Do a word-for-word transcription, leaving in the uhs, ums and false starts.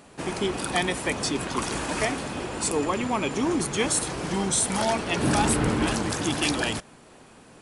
quickly and effective kicking, okay? So what you want to do is just do small and fast movement with kicking like